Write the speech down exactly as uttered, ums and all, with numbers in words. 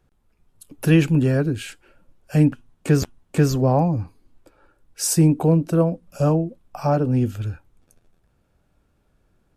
Três mulheres, em casual, se encontram ao ar livre.